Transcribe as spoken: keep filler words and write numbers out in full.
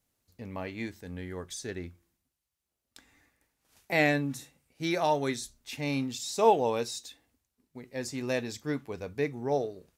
in my youth in New York City. And he always changed soloist as he led his group with a big roll